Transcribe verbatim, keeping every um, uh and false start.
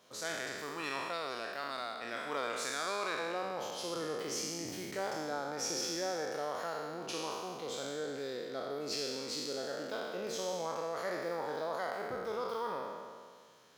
O sea, fue muy enojado de la Cámara en la cura de los senadores. Hablamos sobre lo que significa la necesidad de trabajar mucho más juntos a nivel de la provincia y del municipio de la capital. En eso vamos a trabajar y tenemos que trabajar. Respecto al otro, bueno,